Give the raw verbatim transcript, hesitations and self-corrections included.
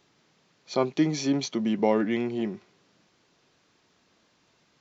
something seems to be bothering him